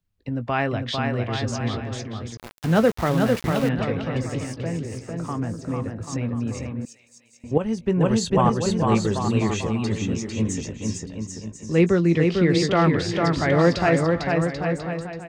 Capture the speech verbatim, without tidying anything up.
in the by-election later this month. Another parliamentary is suspended for comments made at the same meeting. What has been the what response of Labour's leadership to these incidents? Labour leader Keir Starmer has prioritised